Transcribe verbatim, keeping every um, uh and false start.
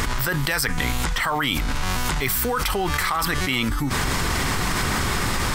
The Designate, Tareen, a foretold cosmic being who